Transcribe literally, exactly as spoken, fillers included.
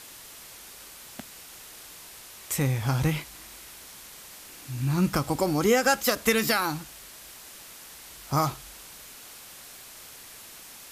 ってあれ、なんかここ盛り上がっちゃってるじゃん。あ、